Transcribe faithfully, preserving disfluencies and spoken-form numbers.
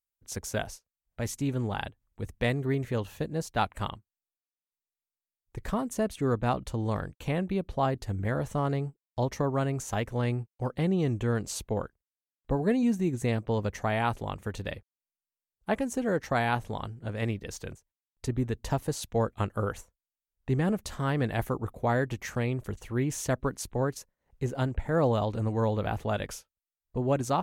Success by Stephen Ladd with ben greenfield fitness dot com. The concepts you're about to learn can be applied to marathoning, ultra running, cycling, or any endurance sport, but we're going to use the example of a triathlon for today. I consider a triathlon of any distance to be the toughest sport on earth. The amount of time and effort required to train for three separate sports is unparalleled in the world of athletics. But what is often